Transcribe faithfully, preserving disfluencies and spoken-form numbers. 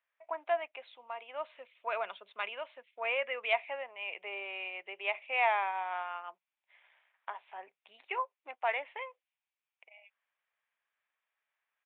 cuenta de que su marido se fue, bueno, su exmarido se fue de viaje de, ne- de, de viaje a, a Saltillo, me parece.